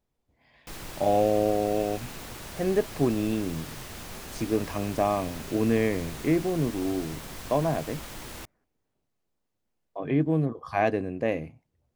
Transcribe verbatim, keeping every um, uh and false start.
어, 핸드폰이 지금 당장 오늘 일본으로 떠나야 돼? 어, 일본으로 가야 되는데,